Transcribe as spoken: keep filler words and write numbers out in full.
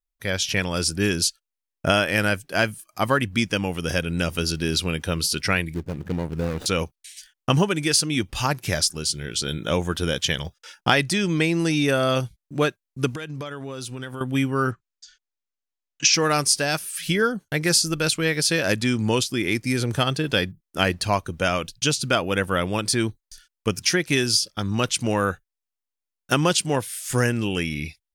podcast channel as it is. Uh, and I've I've I've already beat them over the head enough as it is when it comes to trying to get them to come over there. So I'm hoping to get some of you podcast listeners and over to that channel. I do mainly uh, what the bread and butter was whenever we were short on staff here, I guess is the best way I can say it. I do mostly atheism content. I I talk about just about whatever I want to, but the trick is I'm much more I'm much more friendly